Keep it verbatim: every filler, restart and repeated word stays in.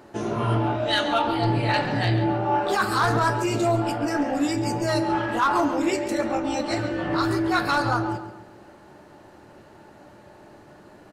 क्या खास बात थी जो इतने मुरीद इतने लाखों मुरीद थे बमिया के, आखिर क्या खास बात थी?